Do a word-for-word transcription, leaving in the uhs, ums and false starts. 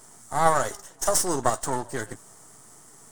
All right. Tell us a little about Total Care.